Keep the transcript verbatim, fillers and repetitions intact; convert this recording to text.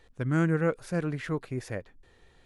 The murderer suddenly shook his head.